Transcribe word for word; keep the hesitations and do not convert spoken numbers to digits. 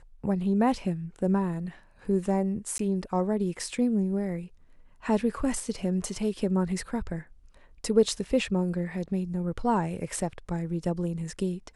When he met him, the man, who then seemed already extremely weary, had requested him to take him on his crupper, to which the fishmonger had made no reply except by redoubling his gait.